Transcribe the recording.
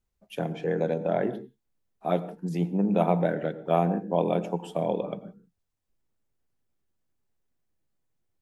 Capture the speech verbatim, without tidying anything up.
yapacağım şeylere dair. Artık zihnim daha berrak, daha net. Vallahi çok sağ ol abi.